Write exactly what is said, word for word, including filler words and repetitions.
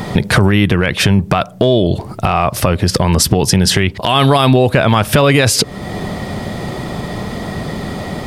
career direction, but all are focused on the sports industry. I'm Ryan Walker, and my fellow guest